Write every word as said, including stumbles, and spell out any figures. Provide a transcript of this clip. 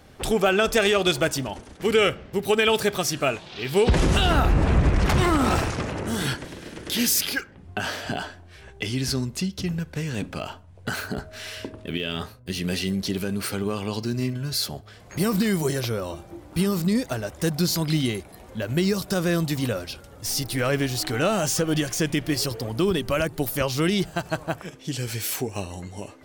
trouve à l'intérieur de ce bâtiment. Vous deux, vous prenez l'entrée principale. Et vous... Qu'est-ce que... Et ils ont dit qu'ils ne paieraient pas. Eh bien, j'imagine qu'il va nous falloir leur donner une leçon. Bienvenue, voyageurs. Bienvenue à la Tête de Sanglier, la meilleure taverne du village. Si tu es arrivé jusque-là, ça veut dire que cette épée sur ton dos n'est pas là que pour faire joli. Il avait foi en moi.